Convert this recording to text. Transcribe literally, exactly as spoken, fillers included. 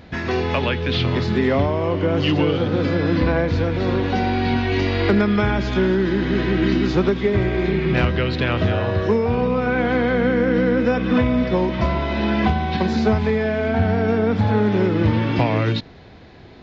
I like this song. It's the Augusta you would. National. And the masters of the game. Now it goes downhill. Who'll wear that green coat on Sunday afternoon? Pause.